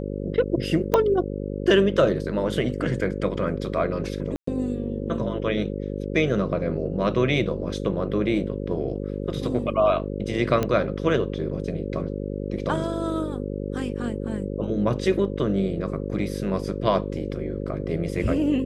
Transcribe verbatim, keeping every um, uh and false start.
結構頻繁にやってるみたいですね。まあ、私いっかいしかやったことないんで、ちょっとあれなんですけど、うん、なんか本当にスペインの中でもマドリード、マシとマドリードと、ちょっとそこからいちじかんくらいのトレドという街に行ったってきたんですよ。ああ、はいはいはい。もう街ごとになんかクリスマスパーティーというか、出店が